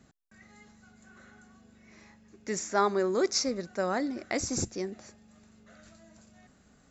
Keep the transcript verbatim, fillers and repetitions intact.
ты самый лучший виртуальный ассистент